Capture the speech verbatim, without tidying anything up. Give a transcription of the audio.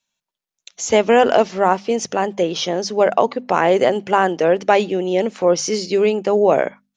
Several of Ruffin's plantations were occupied and plundered by Union forces during the war.